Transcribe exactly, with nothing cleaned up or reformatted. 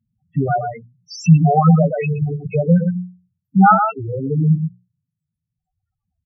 Do I see more of that together? Not really.